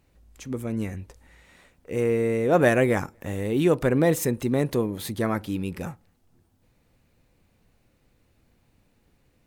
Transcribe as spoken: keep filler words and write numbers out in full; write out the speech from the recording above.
ci può fare niente. E vabbè raga, eh, io per me il sentimento si chiama chimica.